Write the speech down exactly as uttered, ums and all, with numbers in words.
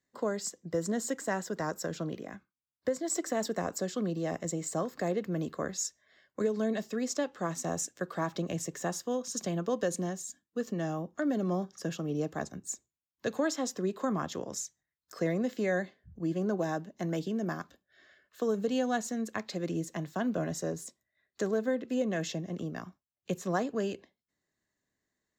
course, Business Success Without Social Media. Business Success Without Social Media is a self-guided mini course where you'll learn a three-step process for crafting a successful, sustainable business with no or minimal social media presence. The course has three core modules: Clearing the Fear, Weaving the Web, and Making the Map, full of video lessons, activities, and fun bonuses, delivered via Notion and email. It's lightweight,